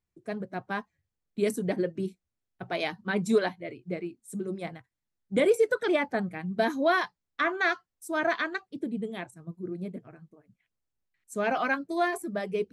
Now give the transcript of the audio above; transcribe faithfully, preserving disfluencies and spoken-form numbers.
kan betapa dia sudah lebih apa ya maju lah dari dari sebelumnya. Nah dari situ kelihatan kan bahwa anak suara anak itu didengar sama gurunya dan orang tuanya. Suara orang tua sebagai